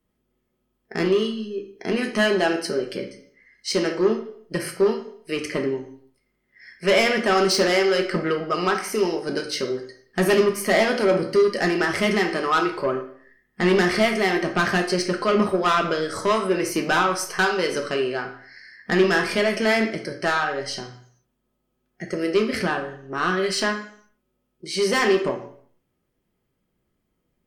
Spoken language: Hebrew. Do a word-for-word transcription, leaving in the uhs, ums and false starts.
אני, אני אותה ילדה מצועקת, שנגעו, דפקו והתקדמו. והם את העונש שלהם לא יקבלו במקסימום עבודות שירות. אז אני מצטערת או לא בוטות, אני מאחלת להם את הנורא מכל. אני מאחלת להם את הפחד שיש לכל בחורה ברחוב, במסיבה או סתם באיזו חגיגה. אני מאחלת להם את אותה הרגשה. אתם יודעים בכלל מה הרגשה? בשביל זה אני פה.